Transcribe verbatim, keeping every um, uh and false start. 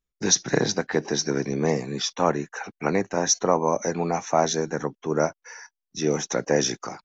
Després d'aquest esdeveniment històric, el planeta es troba en una fase de ruptura geoestratègica.